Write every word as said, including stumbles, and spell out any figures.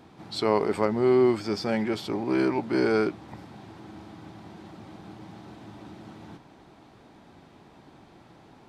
So if I move the thing just a little bit,